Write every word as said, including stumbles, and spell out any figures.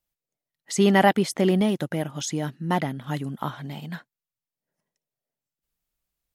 Siinä räpisteli neitoperhosia mädän hajun ahneina.